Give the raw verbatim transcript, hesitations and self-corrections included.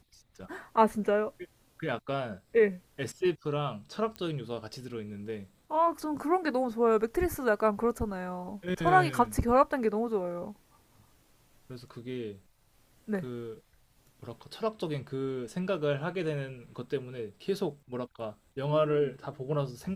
진짜. 아, 진짜요? 그 그 약간 예. 에스에프랑 철학적인 요소가 같이 들어있는데 아, 전 그런 게 너무 좋아요. 매트리스도 약간 그렇잖아요. 철학이 예. 같이 결합된 게 너무 좋아요. 그래서 그게 네. 그 뭐랄까 철학적인 그 생각을 하게 되는 것 때문에 계속 뭐랄까 영화를 다 보고 나서